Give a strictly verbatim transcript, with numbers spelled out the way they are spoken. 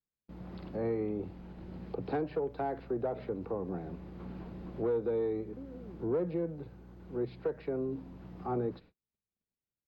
a potential tax reduction program with a rigid restriction on ex